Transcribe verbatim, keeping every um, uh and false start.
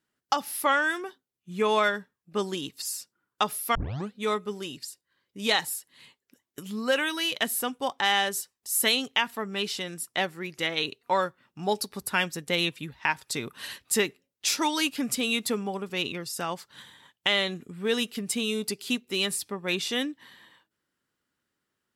affirm your beliefs. Affirm your beliefs. Yes. Literally as simple as saying affirmations every day or multiple times a day if you have to, to truly continue to motivate yourself and really continue to keep the inspiration.